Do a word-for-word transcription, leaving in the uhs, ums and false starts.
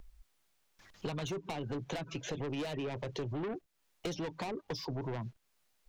La major part del tràfic ferroviari a Waterloo és local o suburbà.